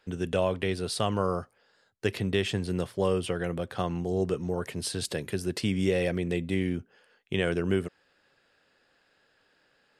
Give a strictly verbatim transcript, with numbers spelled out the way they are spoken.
into the dog days of summer, the conditions and the flows are going to become a little bit more consistent because the T V A, I mean, they do, you know, they're moving.